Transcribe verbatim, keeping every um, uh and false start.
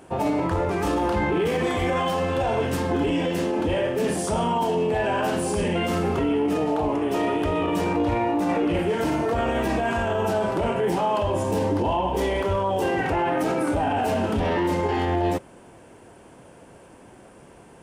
If you don't love it, leave it. Let this song that I sing be a warning. If you're running down a country horse, walking on back inside.